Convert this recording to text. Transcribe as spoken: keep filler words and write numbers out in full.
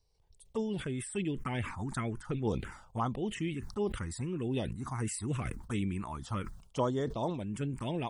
都係需要戴口罩出門。環保署亦都提醒老人以及係小孩避免外出。在野黨民進黨立